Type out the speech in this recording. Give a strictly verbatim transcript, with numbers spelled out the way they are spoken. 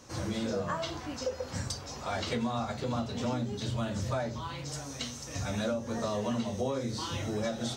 I mean, uh, I came out. I came out the joint, just wanted to fight. I met up with uh, one of my boys who happened